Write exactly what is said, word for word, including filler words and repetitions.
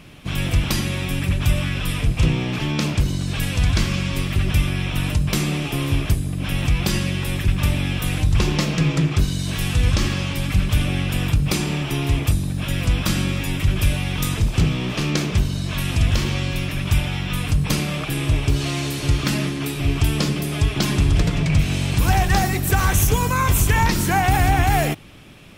Lady, ta szumam się.